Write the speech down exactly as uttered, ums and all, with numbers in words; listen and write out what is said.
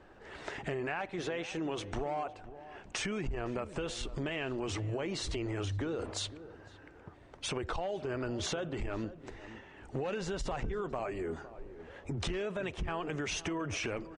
And an accusation was brought to him that this man was wasting his goods. So he called him and said to him, "What is this I hear about you? Give an account of your stewardship,